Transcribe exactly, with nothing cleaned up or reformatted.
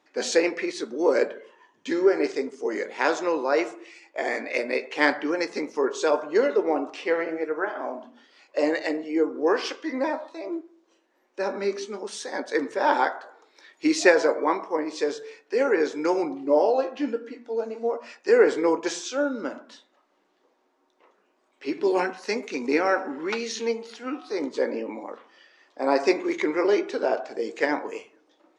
the same piece of wood do anything for you. It has no life, and, and it can't do anything for itself. You're the one carrying it around, and, and you're worshiping that thing? That makes no sense. In fact, he says at one point, he says, there is no knowledge in the people anymore. There is no discernment. People aren't thinking. They aren't reasoning through things anymore. And I think we can relate to that today, can't we?